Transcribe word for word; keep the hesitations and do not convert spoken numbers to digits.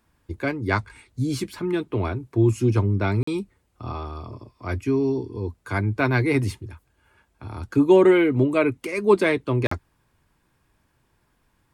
그러니까 약 이십삼 년 동안 보수 정당이 어, 아주 간단하게 해드십니다. 아, 그거를 뭔가를 깨고자 했던 게